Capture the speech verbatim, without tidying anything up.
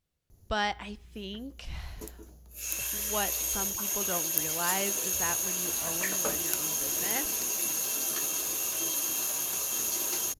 But I think what some people don't realize is that when you own and run your own business,